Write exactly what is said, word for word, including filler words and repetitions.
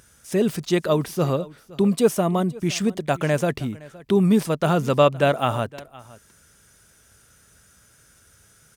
Self चेकआउटसह तुमचे सामान पिशवीत टाकण्यासाठी तुम्ही स्वतः जबाबदार आहात.